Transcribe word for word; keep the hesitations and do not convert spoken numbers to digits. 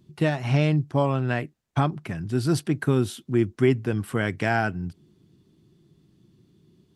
to hand pollinate pumpkins? Is this because we've bred them for our gardens?